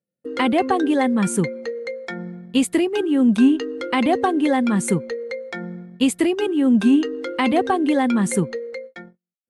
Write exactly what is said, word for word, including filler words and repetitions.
Ada panggilan masuk. Istri Min Yoongi, ada panggilan masuk. Istri Min Yoongi, ada panggilan masuk.